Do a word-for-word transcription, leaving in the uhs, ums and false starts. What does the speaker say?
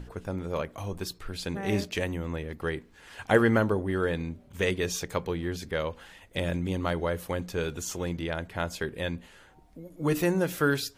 with them. They're like, oh, this person right. is genuinely a great. I remember we were in Vegas a couple of years ago, and me and my wife went to the Celine Dion concert, and within the first